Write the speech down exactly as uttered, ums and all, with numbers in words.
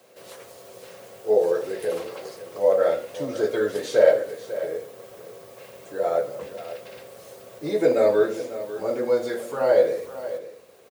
Or they can water on Tuesday, Thursday, Saturday. Okay? If you're odd numbers. Even numbers, Monday, Wednesday, Friday.